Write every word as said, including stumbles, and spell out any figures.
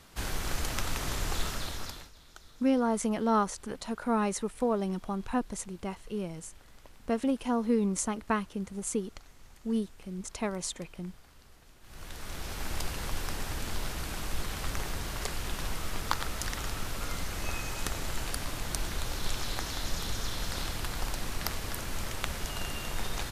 Realizing at last that her cries were falling upon purposely deaf ears, Beverly Calhoun sank back into the seat, weak and terror-stricken.